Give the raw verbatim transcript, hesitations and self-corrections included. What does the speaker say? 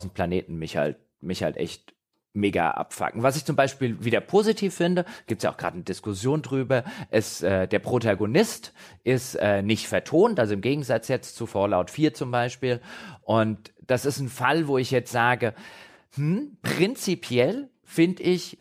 Planeten mich halt, mich halt echt mega abfucken. Was ich zum Beispiel wieder positiv finde, gibt's ja auch gerade eine Diskussion drüber, ist, äh, der Protagonist ist äh, nicht vertont, also im Gegensatz jetzt zu Fallout vier zum Beispiel. Und das ist ein Fall, wo ich jetzt sage, hm, prinzipiell finde ich,